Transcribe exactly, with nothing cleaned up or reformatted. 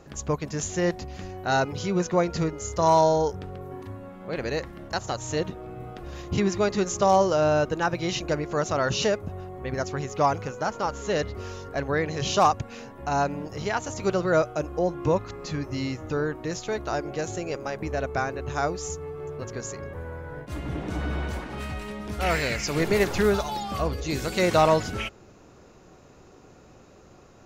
spoken to Sid. Um, he was going to install... Wait a minute, that's not Sid. He was going to install uh, the navigation gummy for us on our ship. Maybe that's where he's gone, because that's not Sid, and we're in his shop. Um, he asked us to go deliver a, an old book to the third district. I'm guessing it might be that abandoned house. Let's go see. Okay, so we made it through his... Oh, jeez. Okay, Donald.